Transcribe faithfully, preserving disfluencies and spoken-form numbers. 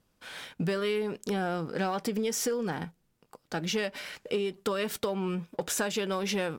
byly relativně silné. Takže i to je v tom obsaženo, že